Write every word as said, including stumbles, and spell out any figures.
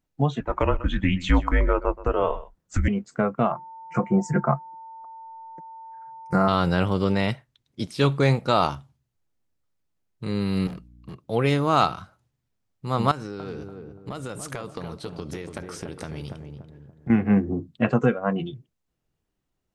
もし宝くじでいちおく円が当たったら、すぐに使うか、貯金するか。ああ、なるほどね。いちおく円か。うーん、俺は、まあ、まず、まずは使うと思う。ちょっと贅沢するために。うんうんうん。え、例えば何に